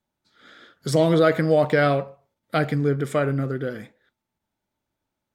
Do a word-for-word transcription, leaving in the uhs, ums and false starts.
As long as I can walk out, I can live to fight another day.